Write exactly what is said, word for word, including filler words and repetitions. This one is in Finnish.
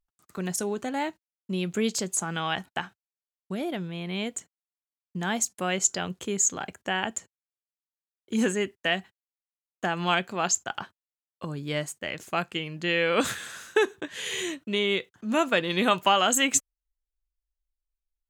kun ne suutelee, niin Bridget sanoo, että wait a minute, nice boys don't kiss like that. Ja sitten tämä Mark vastaa, oh yes, they fucking do. Niin mä menin ihan palasiksi.